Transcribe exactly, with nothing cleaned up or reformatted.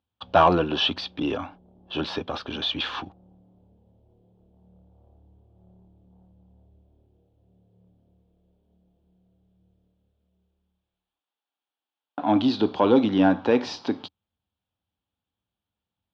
Parle de Shakespeare. Je le sais parce que je suis fou. En guise de prologue, il y a un texte qui